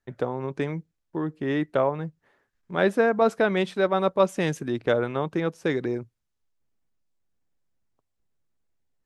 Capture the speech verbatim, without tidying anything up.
Então não tem porquê e tal, né? Mas é basicamente levar na paciência ali, cara. Não tem outro segredo.